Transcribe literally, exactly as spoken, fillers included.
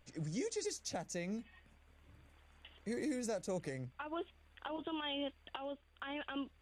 Were you just chatting? Who, who's that talking? I was, I was on my, I was, I, I'm,